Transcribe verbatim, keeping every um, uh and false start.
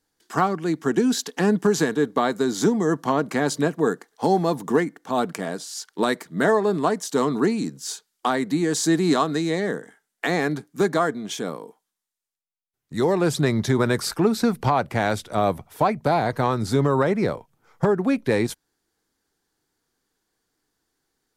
Proudly produced and presented by the Zoomer Podcast Network, home of great podcasts like Marilyn Lightstone Reads, Idea City on the Air, and The Garden Show. You're listening to an exclusive podcast of Fight Back on Zoomer Radio, heard weekdays